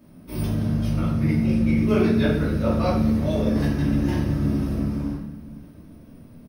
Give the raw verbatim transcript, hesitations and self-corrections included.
You look different, dog.